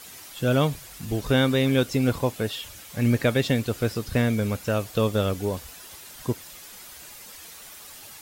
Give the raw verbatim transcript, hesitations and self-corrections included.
שלום, ברוכים הבאים ליוצאים לחופש. אני מקווה שאני תופס אתכם במצב טוב ורגוע.